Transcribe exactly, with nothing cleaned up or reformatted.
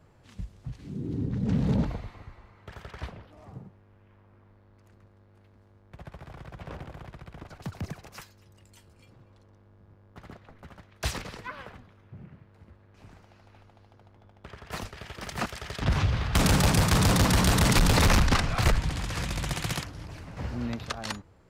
Nicht ein.